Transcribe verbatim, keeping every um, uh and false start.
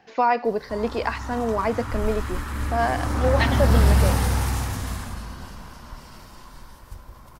بترفعك وبتخليكي احسن وعايزه تكملي فيها، فهو حسب المكان.